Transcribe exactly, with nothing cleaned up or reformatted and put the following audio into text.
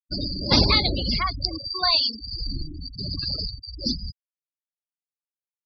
An enemy has been slain.